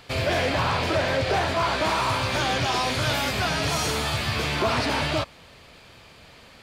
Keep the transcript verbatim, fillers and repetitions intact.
El hambre te mata. El hambre te mata. Vaya.